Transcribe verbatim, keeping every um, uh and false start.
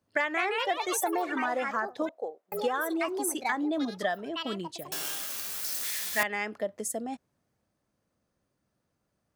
प्राणायाम करते समय हमारे हाथों को ज्ञान या किसी अन्य मुद्रा में होनी चाहिए। प्राणायाम करते समय